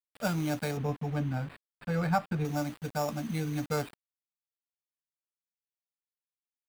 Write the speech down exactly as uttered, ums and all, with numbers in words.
only available for Windows. So you will have to do Linux development using a version